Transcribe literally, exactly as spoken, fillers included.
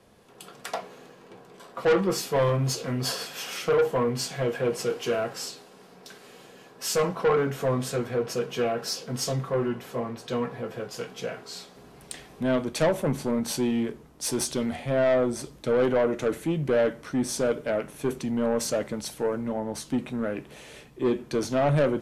Cordless phones and cell phones have headset jacks. Some corded phones have headset jacks, and some corded phones don't have headset jacks. Now, the Telephone Fluency system has delayed auditory feedback preset at fifty milliseconds for a normal speaking rate. It does not have a